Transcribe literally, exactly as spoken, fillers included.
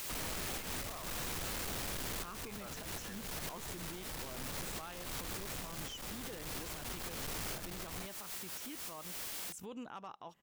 argumentativ aus dem Weg räumen. Das war jetzt vor kurzem auch im Spiegel ein großer Artikel, da bin ich auch mehrfach zitiert worden. Es wurden aber auch